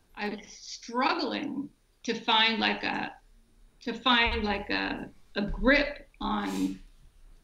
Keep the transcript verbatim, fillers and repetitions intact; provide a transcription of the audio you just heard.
I was struggling to find like a, to find like a, a grip on